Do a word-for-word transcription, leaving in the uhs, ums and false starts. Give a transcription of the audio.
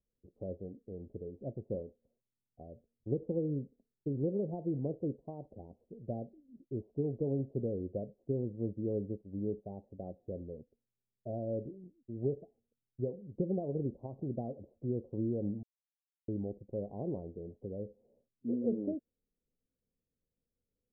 present in today's episode. Uh, literally, we literally have a monthly podcast that is still going today, that still is revealing just weird facts about Shenmue. And with, you know, given that we're going to be talking about obscure Korean multiplayer online games today, mm. it's